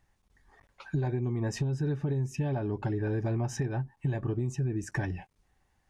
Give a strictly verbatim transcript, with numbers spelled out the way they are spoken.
La denominación hace referencia a la localidad de Balmaceda, en la provincia de Vizcaya.